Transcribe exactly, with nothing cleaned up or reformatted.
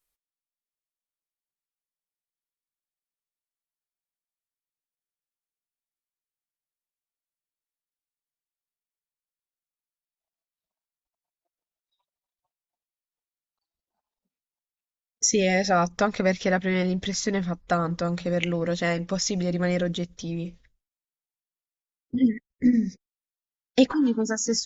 Sì, esatto, anche perché la prima impressione fa tanto anche per loro, cioè è impossibile rimanere oggettivi. E quindi cosa stai